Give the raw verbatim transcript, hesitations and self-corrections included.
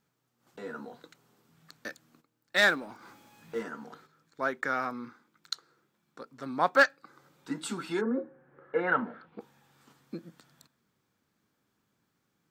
Animal. A- animal. Animal. Like, um, the, the Muppet? Didn't you hear me? Animal.